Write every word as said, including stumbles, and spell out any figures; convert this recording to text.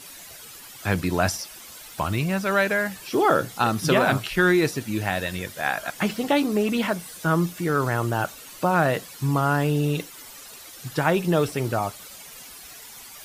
I'd be less funny as a writer. Sure. Um, so yeah. I'm curious if you had any of that. I think I maybe had some fear around that, but my diagnosing doc